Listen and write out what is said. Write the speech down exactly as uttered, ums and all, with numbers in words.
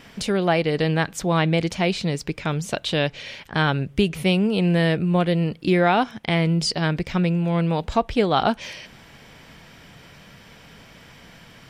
interrelated, and that's why meditation has become such a um, big thing in the modern era and um, becoming more and more popular.